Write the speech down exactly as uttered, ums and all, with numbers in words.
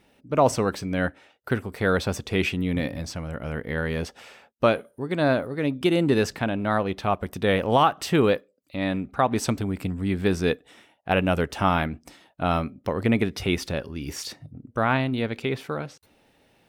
but also works in their critical care resuscitation unit and some of their other areas. But we're gonna we're gonna get into this kind of gnarly topic today. A lot to it, and probably something we can revisit at another time. Um, but we're gonna get a taste at least. Brian, you have a case for us?